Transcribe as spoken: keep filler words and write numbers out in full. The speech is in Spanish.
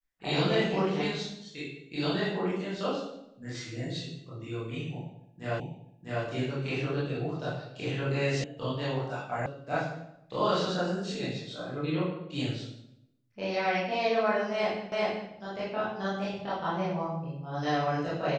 ¿Y dónde Ahí descubrí quién, s- sí, ¿y dónde descubrí quién sos? En el silencio, contigo mismo, debatiendo qué es lo que te gusta, qué es lo que deseas, dónde vos estás parado, estás. Todo eso se hace en el silencio, o sea, es lo que yo pienso. sí, la verdad que es el lugar donde no te, esca- no te escapas de vos mismo, donde vos no te puedes